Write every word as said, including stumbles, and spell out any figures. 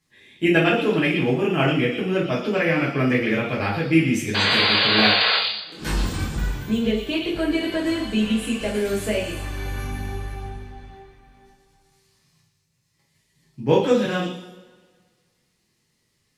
இந்த மருத்துவமனையில் ஒவ்வொரு நாளும் எட்டு முதல் பத்து வரையான குழந்தைகள் இறப்பதாக பிபிசியிடம் தெரிவித்துள்ளார். நீங்கள் கேட்டுக்கொண்டிருப்பது பிபிசி தமிழோசை. போகோ ஹராம்